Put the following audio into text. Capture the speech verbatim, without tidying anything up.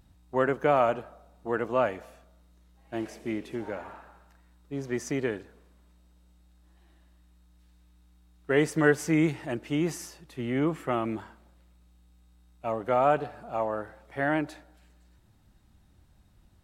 Word of God, word of life. Thanks be to God. Please be seated. Grace, mercy, and peace to you from our God, our parent,